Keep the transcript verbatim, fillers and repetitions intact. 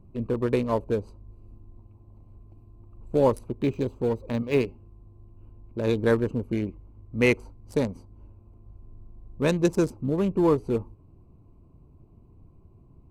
interpreting of this force, fictitious force M A, like a gravitational field, makes sense. When this is moving towards the